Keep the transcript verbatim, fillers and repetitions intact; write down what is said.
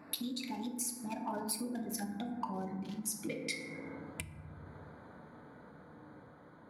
Each rights were also a result of government split.